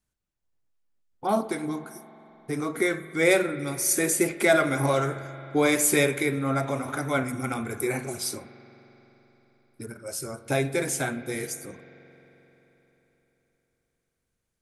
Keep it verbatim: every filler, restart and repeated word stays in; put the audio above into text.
Wow, tengo que, tengo que ver, no sé si es que a lo mejor puede ser que no la conozcan con el mismo nombre, tienes razón, tienes razón, está interesante esto.